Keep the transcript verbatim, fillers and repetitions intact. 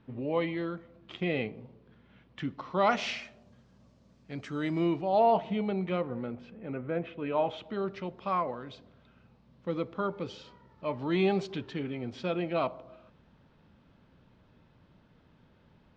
warrior king to crush and to remove all human governments and eventually all spiritual powers for the purpose of reinstituting and setting up